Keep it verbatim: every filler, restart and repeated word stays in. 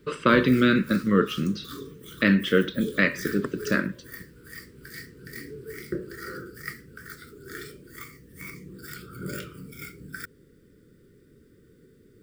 A fighting man and merchant entered and exited the tent.